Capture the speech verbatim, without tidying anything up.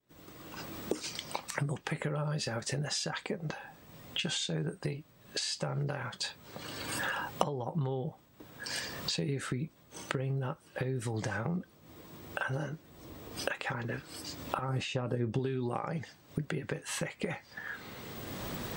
And we'll pick her eyes out in a second, just so that they stand out a lot more. So if we bring that oval down, and then a kind of eyeshadow blue line would be a bit thicker.